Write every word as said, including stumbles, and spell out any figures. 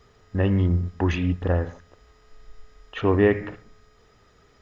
není boží trest. Člověk